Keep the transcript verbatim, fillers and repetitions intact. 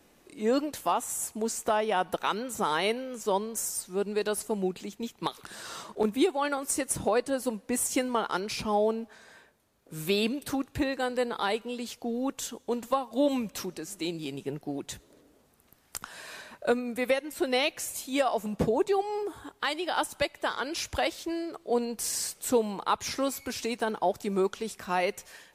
irgendwas muss da ja dran sein, sonst würden wir das vermutlich nicht machen. Und wir wollen uns jetzt heute so ein bisschen mal anschauen, wem tut Pilgern denn eigentlich gut und warum tut es denjenigen gut. Ähm, wir werden zunächst hier auf dem Podium einige Aspekte ansprechen und zum Abschluss besteht dann auch die Möglichkeit,